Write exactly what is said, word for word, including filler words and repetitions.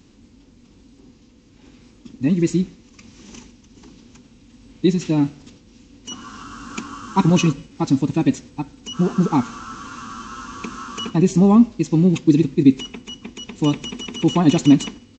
Then you will see this is the up motion button for the flat bed, up, move, move up. And this small one is for move with a little bit for, for fine adjustment.